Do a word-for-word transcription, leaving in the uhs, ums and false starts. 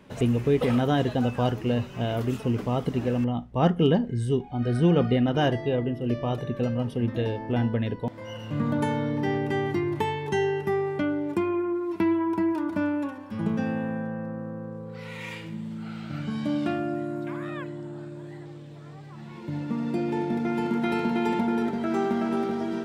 இங்கே போயிட்டு என்ன தான் இருக்குது அந்த பார்க்கில் அப்படின்னு சொல்லி பார்த்துட்டு கிளம்பலாம். பார்க்கில் ஜூ, அந்த ஜூவில் அப்படி என்ன தான் இருக்குது அப்படின்னு சொல்லி பார்த்துட்டு கிளம்பலான்னு சொல்லிட்டு பிளான் பண்ணியிருக்கோம்.